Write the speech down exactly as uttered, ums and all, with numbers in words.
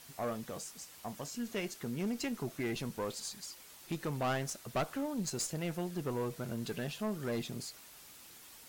around causes and facilitates community and co-creation processes. He combines a background in sustainable development and international relations